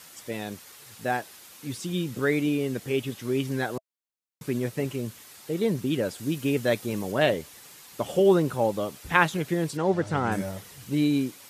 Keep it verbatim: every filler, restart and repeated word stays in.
fan, that you see Brady and the Patriots raising that line, and you're thinking, they didn't beat us. We gave that game away. The holding call, the pass interference in overtime, yeah. the